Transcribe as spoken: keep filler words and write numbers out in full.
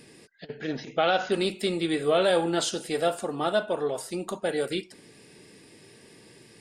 El principal accionista individual es una sociedad formada por los cinco periodistas.